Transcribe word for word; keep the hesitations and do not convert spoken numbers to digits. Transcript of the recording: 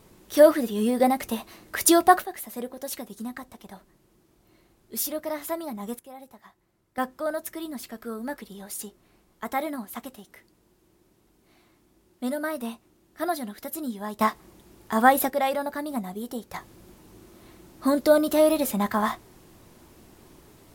恐怖で余裕がなくて口をパクパクさせることしかできなかったけど、後ろからハサミが投げつけられたが、学校の作りの資格をうまく利用し、当たるのを避けていく。目の前で彼女の二つに湯わいた淡い桜色の髪がなびいていた。本当に頼れる背中は